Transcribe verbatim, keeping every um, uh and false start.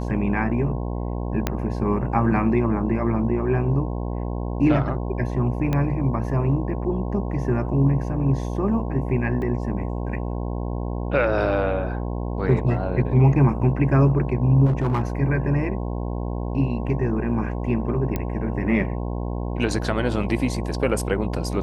seminario, el profesor hablando y hablando y hablando y hablando, y la Ajá. calificación final es en base a veinte puntos que se da con un examen solo al final del semestre. Ah, güey, Entonces es madre. como que más complicado porque es mucho más que retener y que te dure más tiempo lo que tienes que retener. Y los exámenes son difíciles, pero las preguntas, los